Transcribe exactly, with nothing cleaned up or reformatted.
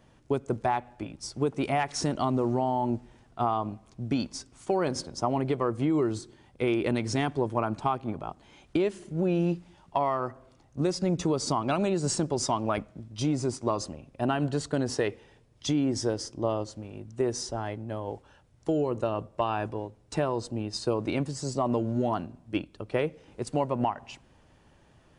with the backbeats, with the accent on the wrong um, beats. For instance, I want to give our viewers a, an example of what I'm talking about. If we are listening to a song, and I'm going to use a simple song like Jesus Loves Me, and I'm just going to say, Jesus loves me, this I know, for the Bible tells me so. The emphasis is on the one beat, okay? It's more of a march.